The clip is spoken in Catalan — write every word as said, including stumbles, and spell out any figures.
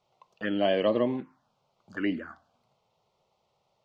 en l'aeròdrom de l'illa.